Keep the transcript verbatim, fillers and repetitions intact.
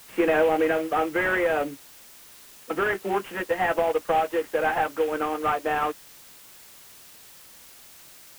You know, I mean, I'm, I'm very, um, I'm very fortunate to have all the projects that I have going on right now.